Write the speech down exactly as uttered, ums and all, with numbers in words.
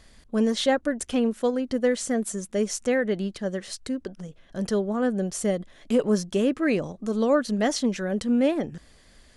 When the shepherds came fully to their senses, they stared at each other stupidly, until one of them said, "It was Gabriel, the Lord's messenger unto men."